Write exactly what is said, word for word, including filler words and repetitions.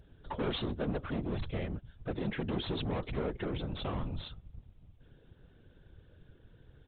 courses than the previous game, but introduces more characters and songs.